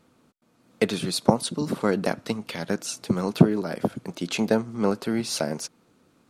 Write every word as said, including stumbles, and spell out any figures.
It is responsible for adapting cadets to military life and teaching them military science.